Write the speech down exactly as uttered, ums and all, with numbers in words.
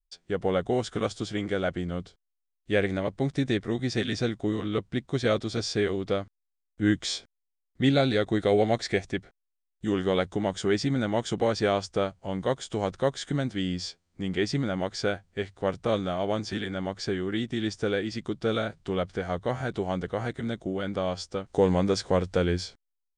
ja pole kooskõlastusringe läbinud. Järgnevad punktid ei pruugi sellisel kujul lõplikku seadusesse jõuda. üks. Millal ja kui kaua maks kehtib? Julgeolekumaksu esimene maksubaasi aasta on kaks tuhat kakskümmend viis ning esimene makse ehk kvartaalne avansiline makse juriidilistele isikutele tuleb teha kahe tuhande kahekümne kuuenda aasta kolmandas kvartalis.